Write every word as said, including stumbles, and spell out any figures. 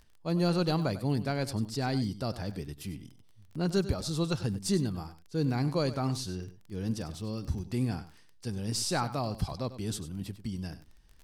换句话说两百公里大概从嘉义到台北的距离，那这表示说这很近了嘛，所以难怪当时有人讲说普丁啊整个人吓到跑到别墅那边去避难。